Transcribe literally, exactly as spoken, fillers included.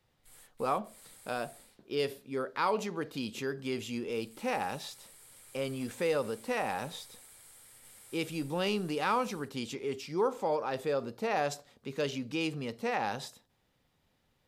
Well, uh, if your algebra teacher gives you a test and you fail the test, if you blame the algebra teacher, it's your fault I failed the test because you gave me a test,